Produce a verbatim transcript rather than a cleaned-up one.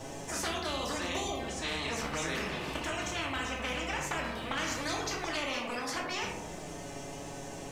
Saudoso, sim, bom. Sim, eu sabia. Sim. Então eu tinha a imagem dele engraçada, mas não de mulherengo, eu não sabia.